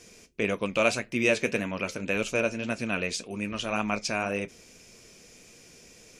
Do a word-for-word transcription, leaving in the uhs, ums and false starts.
pero con todas las actividades que tenemos, las treinta y dos federaciones nacionales, unirnos a la marcha de